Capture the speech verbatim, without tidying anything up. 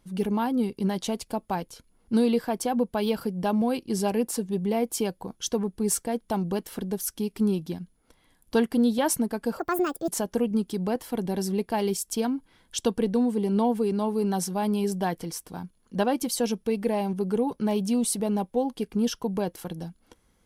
в Германию и начать копать. Ну или хотя бы поехать домой и зарыться в библиотеку, чтобы поискать там бетфордовские книги. Только неясно, как их опознать. Сотрудники Бетфорда развлекались тем, что придумывали новые и новые названия издательства. Давайте все же поиграем в игру «Найди у себя на полке книжку Бетфорда».